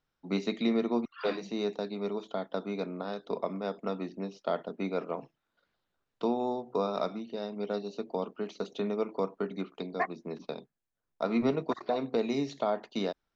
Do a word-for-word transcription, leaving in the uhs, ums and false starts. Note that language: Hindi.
बेसिकली मेरे को पहले से ये था कि मेरे को स्टार्टअप ही करना है, तो अब मैं अपना बिजनेस स्टार्टअप ही कर रहा हूँ। तो ब- अभी क्या है, मेरा जैसे कॉर्पोरेट सस्टेनेबल कॉर्पोरेट गिफ्टिंग का बिजनेस है। अभी मैंने कुछ टाइम पहले ही स्टार्ट किया